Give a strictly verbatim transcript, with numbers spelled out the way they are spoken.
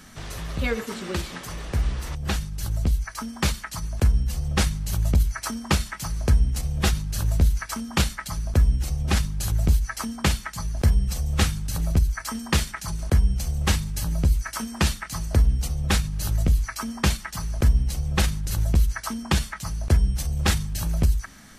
hairy situation.